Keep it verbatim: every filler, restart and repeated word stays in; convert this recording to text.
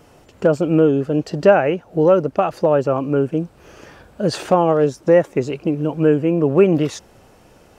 doesn't move. And today, although the butterflies aren't moving, as far as they're physically not moving, the wind is